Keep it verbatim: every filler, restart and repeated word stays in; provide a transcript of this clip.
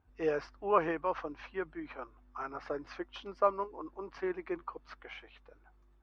Er ist Urheber von vier Büchern, einer Science-Fiction-Sammlung und unzähligen Kurzgeschichten.